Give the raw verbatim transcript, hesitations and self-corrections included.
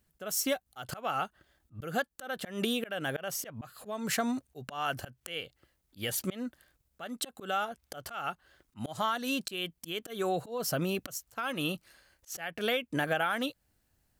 क्षेत्रस्य अथवा बृहत्तरचण्डीगढनगरस्य बह्वंशम् उपाधत्ते, यस्मिन् पञ्चकुला तथा मोहाली चेत्येतयोः समीपस्थानि स्याटेलैट् नगराणि